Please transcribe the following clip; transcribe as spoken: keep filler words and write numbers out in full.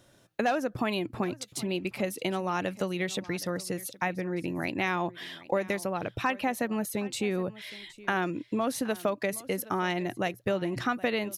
That was a poignant point to me because in a lot of the leadership resources I've been reading right now, or there's a lot of podcasts I've been listening to, um, most of the focus is on like building confidence